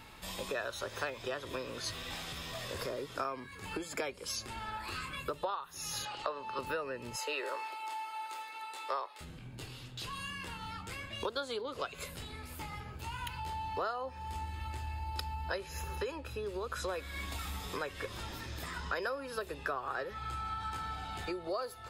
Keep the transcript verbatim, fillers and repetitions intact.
I guess. I kind of, he has wings. Okay, um, who's Gigas? The boss of the villains here. Oh. What does he look like? Well, I think he looks like, like, I know he's like a god. He was